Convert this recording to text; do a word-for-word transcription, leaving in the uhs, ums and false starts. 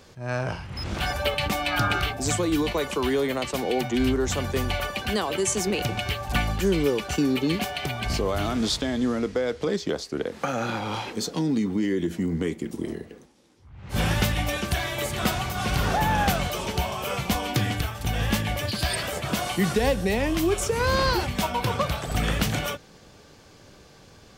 Uh. Is this what you look like for real? You're not some old dude or something? No, this is me. You're a little cutie. So I understand you were in a bad place yesterday. Uh, it's only weird if you make it weird. You're dead, man. What's up?